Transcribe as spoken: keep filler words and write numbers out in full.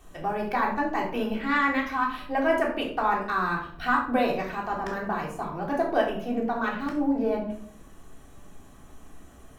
บริการตั้งแต่ตีห้านะคะแล้วก็จะปิดตอนอ่าพักเบรกอะค่ะตอนประมาณบ่ายสองแล้วก็จะเปิดอีกทีนึงประมาณห้าโมงเย็น